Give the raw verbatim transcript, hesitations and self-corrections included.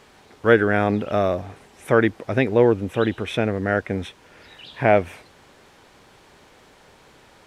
right around uh, thirty, I think lower than thirty percent of Americans have